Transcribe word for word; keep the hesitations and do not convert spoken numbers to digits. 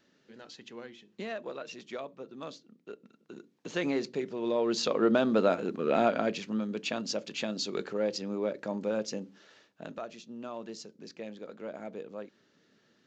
in that situation. Yeah, well, that's his job. But the most the, the thing is, people will always sort of remember that. But I, I just remember chance after chance that we're creating, we weren't converting. And but I just know this this game's got a great habit of like